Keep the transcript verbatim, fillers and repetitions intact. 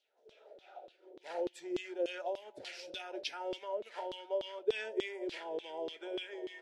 ما تیر آتش در کمان آماده ایم آماده ایم